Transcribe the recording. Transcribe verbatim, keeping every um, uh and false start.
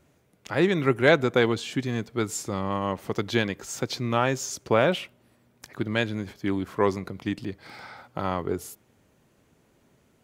I even regret that I was shooting it with uh, photogenic. Such a nice splash. I could imagine if it will be frozen completely uh, with